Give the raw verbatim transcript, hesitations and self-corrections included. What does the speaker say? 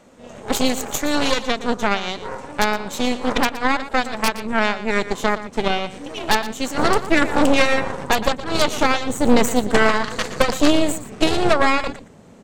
She's truly a gentle giant. Um, she, we've been having a lot of fun having her out here at the shelter today. Um, she's a little fearful here, uh, definitely a shy and submissive girl, but she's gaining a lot of